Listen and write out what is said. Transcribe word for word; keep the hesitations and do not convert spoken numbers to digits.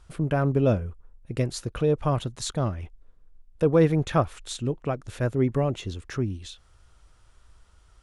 from down below, against the clear part of the sky. Their waving tufts looked like the feathery branches of trees.